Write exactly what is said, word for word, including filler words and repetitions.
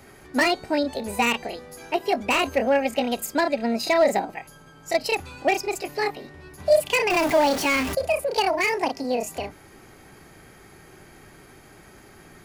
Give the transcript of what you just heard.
My point exactly. I feel bad for whoever's gonna get smothered when the show is over. So Chip, where's Mister Fluffy? He's coming, Uncle H R. He doesn't get around like he used to.